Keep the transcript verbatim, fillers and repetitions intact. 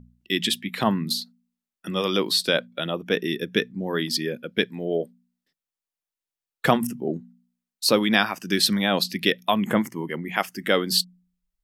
it just becomes another little step, another bit, a bit more easier, a bit more comfortable. So we now have to do something else to get uncomfortable again. We have to go and